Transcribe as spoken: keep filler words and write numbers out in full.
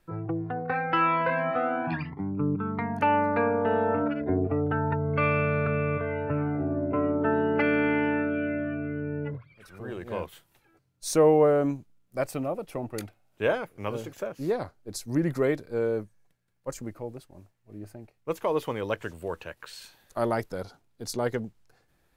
It's really close. Yeah. So um, that's another tone print. Yeah, another uh, success. Yeah, it's really great. Uh, what should we call this one? What do you think? Let's call this one the Electric Vortex. I like that. It's like a